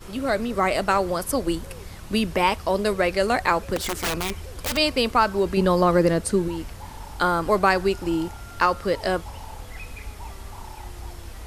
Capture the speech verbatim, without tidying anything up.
You heard me right, about once a week. We back on the regular output, you feel me? If anything, probably will be no longer than a two week um, or bi-weekly output of